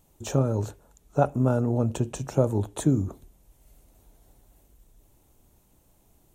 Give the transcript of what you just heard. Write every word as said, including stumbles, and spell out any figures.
child, that man wanted to travel too.